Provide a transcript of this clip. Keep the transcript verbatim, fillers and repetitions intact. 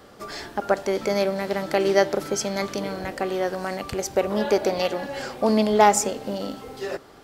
Aparte de tener una gran calidad profesional, tienen una calidad humana que les permite tener un, un enlace eh,